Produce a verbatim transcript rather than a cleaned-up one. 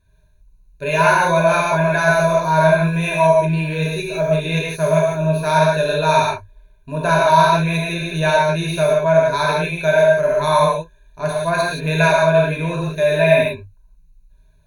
प्रयाग वाला पंडा सब आरंभ में औपनिवेशिक अभिलेख सभक अनुसार चलला, मुदा बाद में तीर्थयात्री सब पर धार्मिक करक प्रभाव स्पष्ट भेला पर विरोध कयलनि।